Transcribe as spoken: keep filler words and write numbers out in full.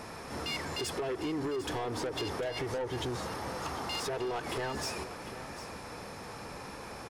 displayed in real time, such as battery voltages, satellite counts,